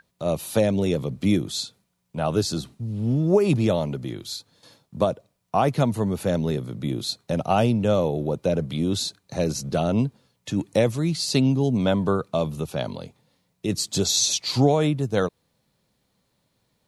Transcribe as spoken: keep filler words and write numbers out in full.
a family of abuse. Now, this is way beyond abuse, but I come from a family of abuse, and I know what that abuse has done to every single member of the family. It's destroyed their